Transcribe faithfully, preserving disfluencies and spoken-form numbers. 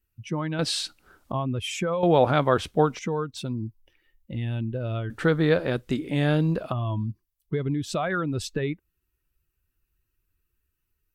join us on the show. We'll have our sports shorts and and uh, trivia at the end. Um, we have a new sire in the state.